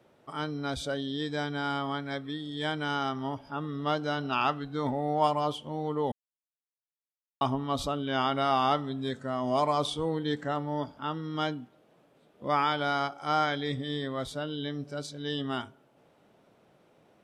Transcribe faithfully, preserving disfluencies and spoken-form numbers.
أن سيدنا ونبينا محمدًا عبده ورسوله. اللهم صل على عبدك ورسولك محمد وعلى آله وسلم تسليما.